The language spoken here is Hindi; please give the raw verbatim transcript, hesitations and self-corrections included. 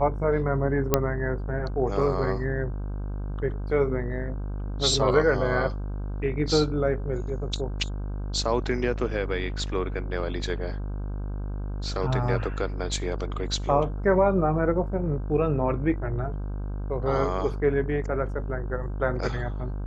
बहुत सारी मेमोरीज बनाएंगे इसमें, फोटोज हाँ देंगे, पिक्चर्स देंगे, बस सा, मजे करने हैं हाँ यार। एक ही तो लाइफ मिलती है सबको। साउथ इंडिया तो है भाई एक्सप्लोर करने वाली जगह है। साउथ इंडिया तो हाँ, करना चाहिए अपन को एक्सप्लोर। साउथ के बाद ना मेरे को फिर पूरा नॉर्थ भी करना है, तो फिर हाँ उसके लिए भी एक अलग से प्लान कर प्लान करेंगे अपन।